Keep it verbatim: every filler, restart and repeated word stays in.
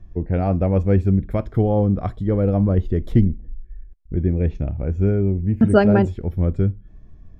So, keine Ahnung, damals war ich so mit Quad-Core und acht Gigabyte RAM war ich der King mit dem Rechner, weißt du, so wie viele Kleinen ich offen hatte.